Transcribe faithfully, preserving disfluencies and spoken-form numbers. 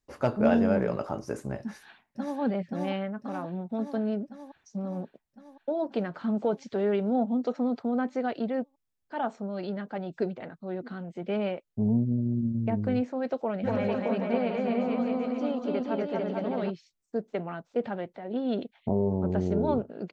深く味わえるような感じですね。そうですね。だからもう本当に、その、大きな観光地というよりも、本当その友達がいるからその田舎に行くみたいな、そういう感じで、逆にそういうところに入り込んで、地域で食べてるものを作ってもらって食べたり、私も